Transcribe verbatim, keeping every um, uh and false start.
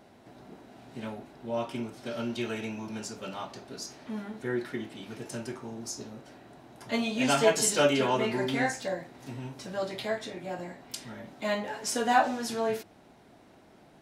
you know, walking with the undulating movements of an octopus. Mm-hmm. Very creepy with the tentacles, you know. And you used and I it had to, to, study to all make the her character, mm-hmm. to build your character together. Right. And so that one was really